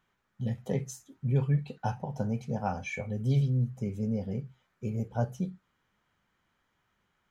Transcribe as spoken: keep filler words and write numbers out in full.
Les textes d'Uruk apportent un éclairage sur les divinités vénérées et les pratiques.